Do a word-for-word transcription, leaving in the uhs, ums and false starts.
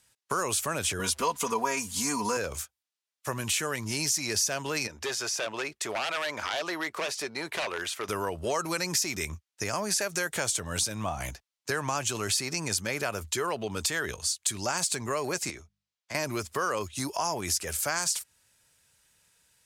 Burrow's furniture is built for the way you live. From ensuring easy assembly and disassembly to honoring highly requested new colors for their award-winning seating, they always have their customers in mind. Their modular seating is made out of durable materials to last and grow with you. And with Burrow, you always get fast,